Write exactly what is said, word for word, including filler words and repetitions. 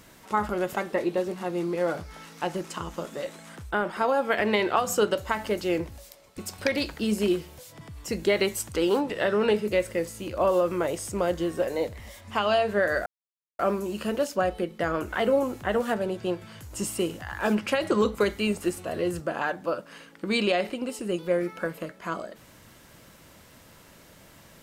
apart from the fact that it doesn't have a mirror at the top of it. Um, however, and then also the packaging, it's pretty easy to get it stained. I don't know if you guys can see all of my smudges on it. However, um, you can just wipe it down. I don't, I don't have anything to say. I'm trying to look for things to say that is bad, but really, I think this is a very perfect palette.